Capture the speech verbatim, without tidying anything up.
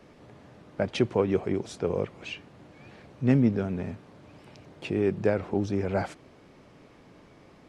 بر چه پایه های استوار باشه. نمیدانه که در حوزه رفت